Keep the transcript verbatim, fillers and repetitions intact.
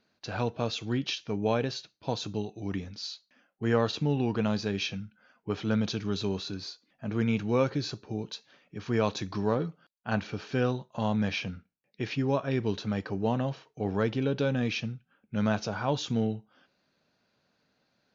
to help us reach the widest possible audience. We are a small organization with limited resources, and we need workers' support if we are to grow and fulfill our mission. If you are able to make a one-off or regular donation, no matter how small,